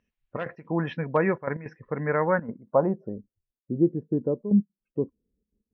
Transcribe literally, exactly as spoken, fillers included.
Практика уличных боев армейских формирований и полиции свидетельствует о том, что